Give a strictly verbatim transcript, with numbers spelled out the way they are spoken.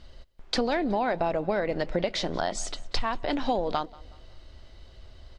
To learn more about a word in the prediction list, tap and hold on